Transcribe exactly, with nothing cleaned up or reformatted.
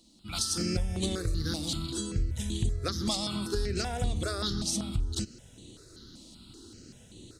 en la humanidad, las manos de la labranza.